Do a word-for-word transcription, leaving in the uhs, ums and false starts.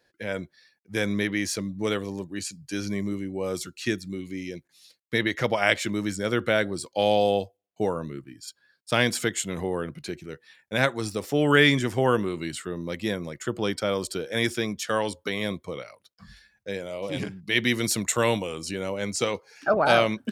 and then maybe some whatever the recent Disney movie was or kids movie, and maybe a couple action movies. And the other bag was all horror movies, science fiction and horror in particular. And that was the full range of horror movies, from, again, like triple A titles to anything Charles Band put out, you know, and maybe even some Tromas, you know. And so, oh, wow. um,